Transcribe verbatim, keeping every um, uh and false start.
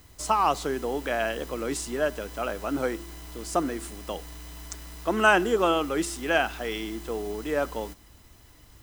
三十歲到嘅一個女士咧，就走嚟揾佢做心理輔導。咁咧呢個女士咧係做呢一個